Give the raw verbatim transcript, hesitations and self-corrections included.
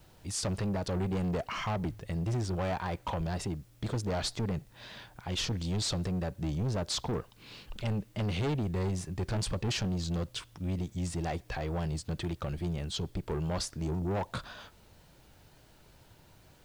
It's something that's already in their habit, and this is where I come. I say, because they are students, I should use something that they use at school. And in Haiti, there is the transportation is not really easy like Taiwan. It's not really convenient, so people mostly walk